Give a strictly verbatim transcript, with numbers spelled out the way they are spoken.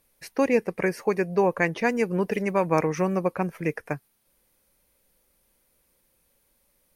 В истории это происходит до окончания внутреннего вооруженного конфликта.